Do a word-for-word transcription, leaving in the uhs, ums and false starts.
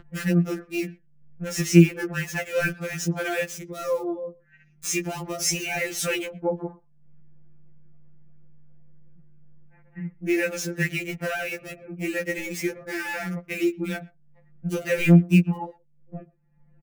no sé dormir. No sé si me puedes ayudar con eso para ver si puedo, si puedo conciliar el sueño un poco. Mira, resulta que estaba viendo en la televisión una película donde había un tipo,